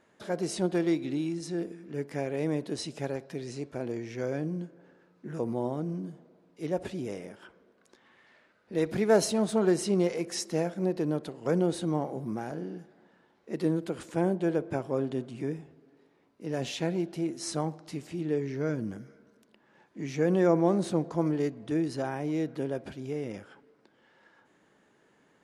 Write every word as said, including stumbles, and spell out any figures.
Tradition de l'Église, le carême est aussi caractérisé par le jeûne, l'aumône et la prière. Les privations sont le signe externe de notre renoncement au mal et de notre faim de la parole de Dieu, et la charité sanctifie le jeûne. Jeûne et aumône sont comme les deux ailes de la prière.